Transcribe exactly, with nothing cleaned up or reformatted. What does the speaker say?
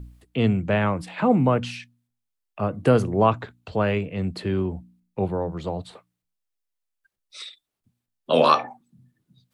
in balance, how much uh, does luck play into overall results? A lot.